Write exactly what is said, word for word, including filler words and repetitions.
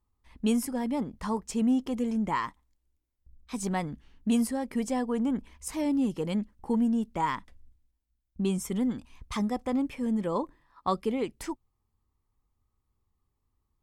민수가 하면 더욱 재미있게 들린다. 하지만 민수와 교제하고 있는 서연이에게는 고민이 있다. 민수는 반갑다는 표현으로 어깨를 툭